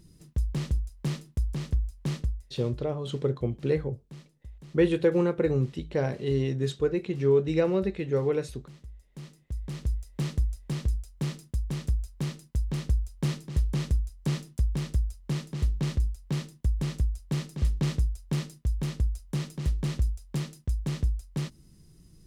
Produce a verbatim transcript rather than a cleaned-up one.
Sea un trabajo súper complejo. Ve, yo te hago una preguntita. Eh, después de que yo, digamos de que yo hago la estucada.